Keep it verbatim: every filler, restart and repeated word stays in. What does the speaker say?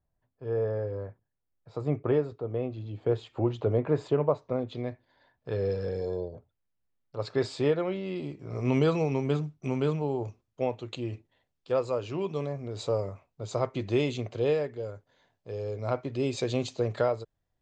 É, essas empresas também de, de fast food também cresceram bastante, né? É, elas cresceram e no mesmo, no mesmo, no mesmo ponto que, que elas ajudam, né? Nessa, nessa rapidez de entrega, é, na rapidez, se a gente está em casa.